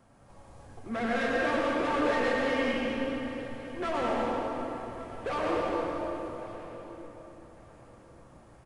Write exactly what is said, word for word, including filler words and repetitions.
Man, don't come at me! No! Don't!